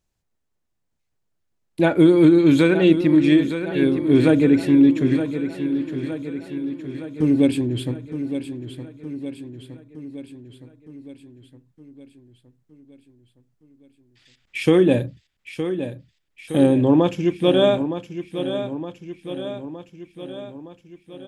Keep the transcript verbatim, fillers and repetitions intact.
Ya ö- ö- özelden eğitimci, e, özel gereksinimli çocuk çocuklar için diyorsan, çocuklar için diyorsan, çocuklar için diyorsan, çocuklar için diyorsan, çocuklar için diyorsan, çocuklar için diyorsan, çocuklar için diyorsan, çocuklar için diyorsan. Şöyle, şöyle, e, şöyle, normal e, çocuklara normal çocuklara, normal çocuklara, normal çocuklara, normal çocuklara